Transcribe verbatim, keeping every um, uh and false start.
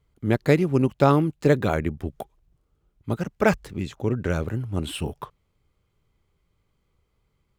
مےٚ کَرِ وُنیُک تام ترٛےٚ گاڑِ بُک مگر پرٛٮ۪تھ وِزِ کوٚر ڈرائیورن منسوٗخ۔